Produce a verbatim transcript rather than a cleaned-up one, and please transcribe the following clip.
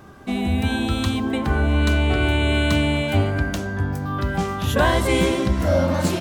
choisis.